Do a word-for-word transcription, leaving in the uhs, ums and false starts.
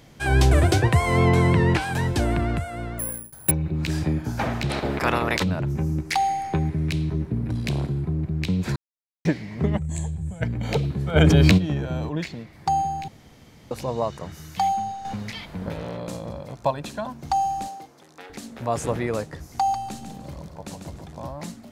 Короткий Рагнар. To je těžký. Uh, uliční. Václav Láto. Uh, palička. Václav Vílek.